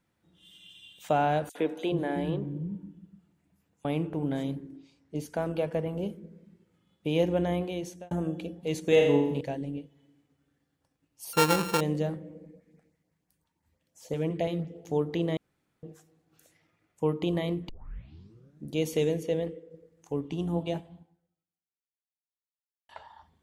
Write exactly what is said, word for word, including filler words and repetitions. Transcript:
Fifty nine point two nine. इसका हम क्या करेंगे, पेयर बनाएंगे, इसका हम स्क्वायर रूट निकालेंगे। सेवन सेवन जा seven time forty nine, forty nine ये सेवन सेवन फोर्टीन हो गया।